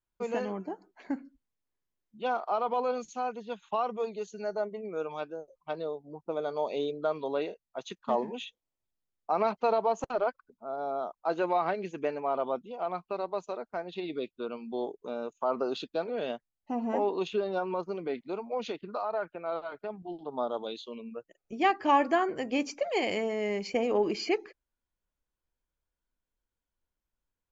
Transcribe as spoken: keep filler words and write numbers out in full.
sen Böyle orada? ya arabaların sadece far bölgesi neden bilmiyorum. Hadi hani muhtemelen o eğimden dolayı açık Hı hı. kalmış. Anahtara basarak e, acaba hangisi benim araba diye anahtara basarak hani şeyi bekliyorum. Bu e, farda ışık yanıyor ya. Hı hı. O ışığın yanmasını bekliyorum. O şekilde ararken ararken buldum arabayı sonunda. Ya kardan geçti mi e, şey o ışık?